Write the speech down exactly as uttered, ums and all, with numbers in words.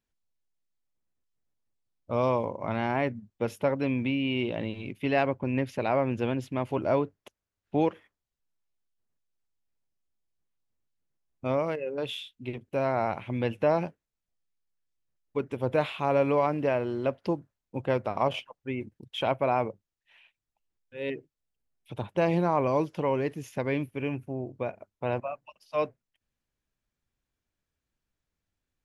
اه انا قاعد بستخدم بيه، يعني في لعبة كنت نفسي العبها من زمان اسمها فول اوت فور. اه يا باش جبتها حملتها، كنت فاتحها على لو عندي على اللابتوب، وكانت عشرة فريم كنتش عارف العبها. إيه، فتحتها هنا على الترا ولقيت السبعين فريم فوق بقى، فانا بقى بصاد.